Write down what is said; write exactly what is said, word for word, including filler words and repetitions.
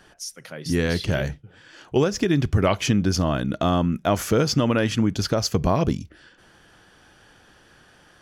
that's the case. Yeah, this okay. Year. Well, let's get into production design. Um, our first nomination we've discussed for Barbie.